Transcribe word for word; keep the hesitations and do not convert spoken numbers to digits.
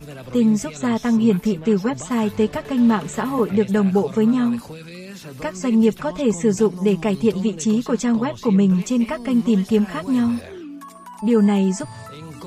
Tin giúp gia tăng hiển thị từ website tới các kênh mạng xã hội được đồng bộ với nhau. Các doanh nghiệp có thể sử dụng để cải thiện vị trí của trang web của mình trên các kênh tìm kiếm khác nhau. Điều này giúp